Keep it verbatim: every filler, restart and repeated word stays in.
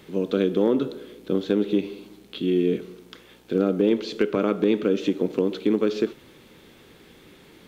Volta Redonda, então temos que, que treinar bem, se preparar bem para este confronto, que não vai ser